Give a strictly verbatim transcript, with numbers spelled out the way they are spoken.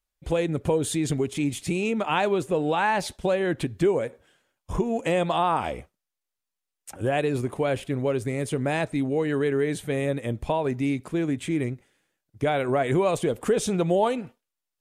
played in the postseason with each team. I was the last player to do it. Who am I? That is the question. What is the answer? Matt, the Warrior Raider A's fan, and Paulie D, clearly cheating, got it right. Who else do we have? Chris in Des Moines.